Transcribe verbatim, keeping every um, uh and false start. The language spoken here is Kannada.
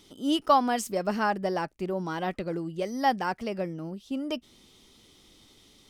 ಇ-ಕಾಮರ್ಸ್ ವ್ಯವಹಾರದಲ್ಲಾಗ್ತಿರೋ ಮಾರಾಟಗಳು ಎಲ್ಲ ದಾಖ್ಲೆಗಳ್ನೂ ಹಿಂದಕ್